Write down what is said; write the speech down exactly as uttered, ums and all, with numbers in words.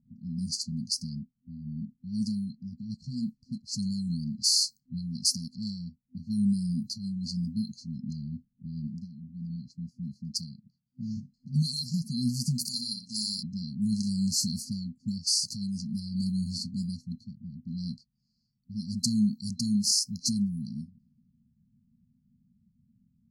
at least to an extent. Um, I don't, like, I can't picture moments where it's like, ah, if only Kane was in the box right now, um, that would have been a much more fruitful attack. Um, I mean, I think it was things like that, that, that really sort of fell across Kane isn't there, maybe he should be there for a cutback, but like, I don't, I don't generally